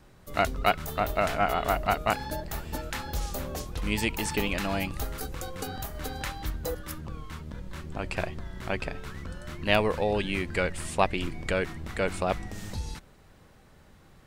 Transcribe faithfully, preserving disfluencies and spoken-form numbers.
Right, right, right, right, right, right, right, right. Music is getting annoying. Okay, okay. Now we're all you, goat flappy, goat, goat flap.